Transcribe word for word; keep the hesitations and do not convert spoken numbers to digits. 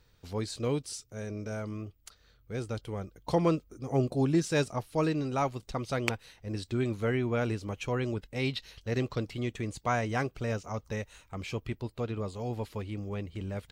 voice notes. And um, where's that one? Common Onkuli says, I've fallen in love with Thamsanqa and is doing very well. He's maturing with age. Let him continue to inspire young players out there. I'm sure people thought it was over for him when he left